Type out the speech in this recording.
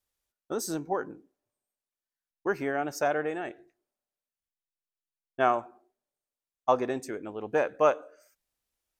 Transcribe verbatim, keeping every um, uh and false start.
Now, this is important. We're here on a Saturday night. Now, I'll get into it in a little bit, but